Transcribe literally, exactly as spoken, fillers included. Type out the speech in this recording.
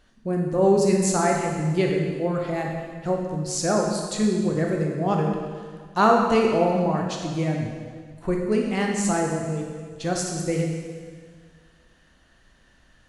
When those inside had been given, or had helped themselves to whatever they wanted, out they all marched again, quickly and silently, just as they had